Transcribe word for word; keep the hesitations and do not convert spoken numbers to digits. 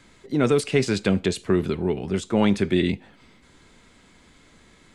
you know, those cases don't disprove the rule. There's going to be